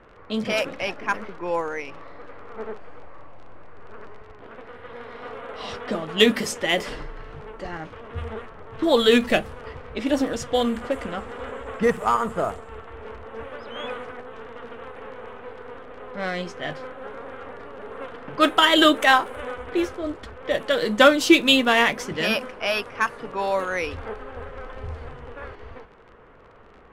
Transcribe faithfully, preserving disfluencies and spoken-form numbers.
Pick a category. Oh god, Luca's dead. Damn. Poor Luca. If he doesn't respond quick enough. Give answer. Oh, he's dead. Goodbye, Luca. Please don't, don't, don't shoot me by accident. Pick a category.